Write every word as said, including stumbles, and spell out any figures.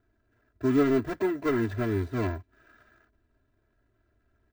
보조하는 패권국가를 인식하면서